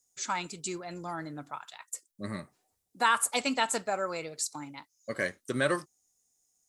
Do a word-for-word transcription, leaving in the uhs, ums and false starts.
trying to do and learn in the project. Mm-hmm. That's, I think that's a better way to explain it. Okay. The meta